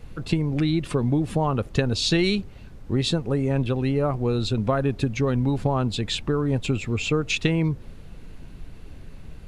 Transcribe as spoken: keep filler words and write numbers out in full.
Team lead for MUFON of Tennessee. Recently, Angelia was invited to join MUFON's Experiencers research team.